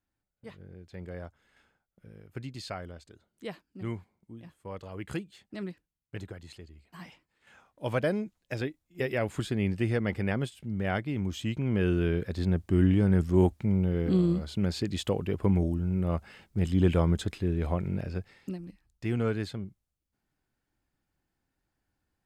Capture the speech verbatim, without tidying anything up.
ja. øh, tænker jeg. Øh, fordi de sejler afsted. Ja, nu ud ja. for at drage i krig. Nemlig. Men det gør de slet ikke. Nej. Og hvordan, altså jeg, jeg er jo fuldstændig enig i det her, man kan nærmest mærke i musikken med, øh, at det sådan er bølgerne, vuggen, øh, mm. og sådan man ser, de står der på molen og med et lille lommetørklæde i hånden. Altså, nemlig. Det er jo noget af det, som